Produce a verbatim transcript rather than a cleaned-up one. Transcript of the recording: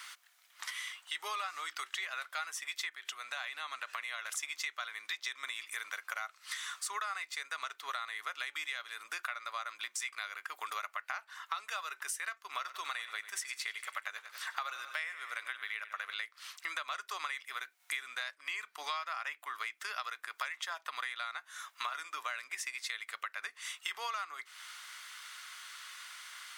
Ebola நோய் தொற்றி அதற்கான சிகிச்சை பெற்று வந்த ஐநா மன்ற பணியாளர் சிகிச்சை பலனின்றி ஜெர்மனியில் இருந்திருக்கிறார். சூடானைச் சேர்ந்த மருத்துவரான இவர் லைபீரியாவிலிருந்து கடந்த வாரம் லிப்சிக் நகருக்கு கொண்டு வரப்பட்டார். அங்கு அவருக்கு சிறப்பு மருத்துவமனையில் வைத்து சிகிச்சை அளிக்கப்பட்டது. அவரது பெயர் விவரங்கள் வெளியிடப்படவில்லை. இந்த மருத்துவமனையில் இவருக்கு இருந்த நீர் புகாத அறைக்குள் வைத்து அவருக்கு பரீட்சார்த்த முறையிலான மருந்து வழங்கி சிகிச்சை அளிக்கப்பட்டது. இபோலா நோய்